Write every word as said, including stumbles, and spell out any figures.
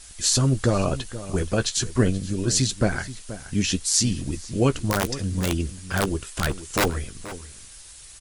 If some god were but to bring Ulysses back, you should see with what might and main I would fight for him.